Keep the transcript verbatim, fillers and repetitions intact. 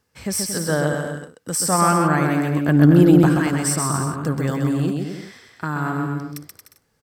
the the songwriting and the meaning behind the song, The Real Me. Um,